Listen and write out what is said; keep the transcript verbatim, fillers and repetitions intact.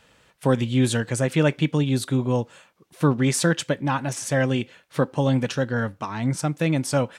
for the user, because I feel like people use Google for research, but not necessarily for pulling the trigger of buying something. And so